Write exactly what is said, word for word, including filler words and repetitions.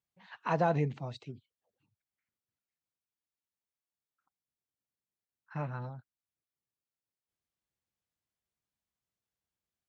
आज़ाद हिंद फौज थी। हाँ, हाँ।